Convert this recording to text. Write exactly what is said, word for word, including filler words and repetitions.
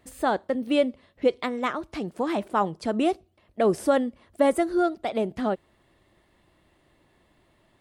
Sở Tân Viên, huyện An Lão, thành phố Hải Phòng cho biết, đầu xuân về dâng hương tại đền thờ